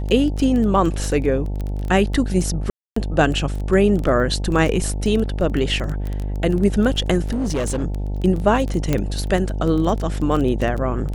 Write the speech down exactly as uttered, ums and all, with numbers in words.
eighteen months ago, I took this brilliant bunch of brain burrs to my esteemed publisher and with much enthusiasm invited him to spend a lot of money thereon.